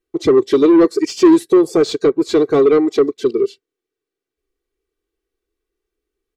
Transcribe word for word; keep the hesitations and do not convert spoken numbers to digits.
mı çabuk çıldırır, yoksa iç içe yüz ton saçlı kaplı çanı kaldıran mı çabuk çıldırır?